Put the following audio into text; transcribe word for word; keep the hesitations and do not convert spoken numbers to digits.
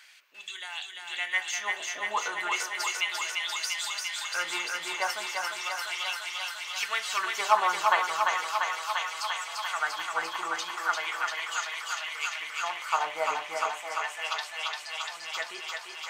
ou de la, de la nature ou euh, de l'espèce humaine, euh, des, euh, des personnes qui, qui vont être sur le terrain dans le vrai, travailler pour l'écologie, travailler avec les plantes, travailler avec les enfants handicapés.